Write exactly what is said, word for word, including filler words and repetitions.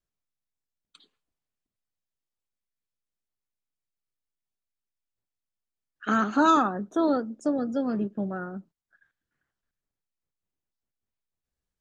啊哈，这么这么这么离谱吗？